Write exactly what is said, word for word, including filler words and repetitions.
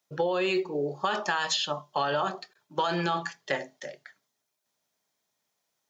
bolygó hatása alatt vannak tettek.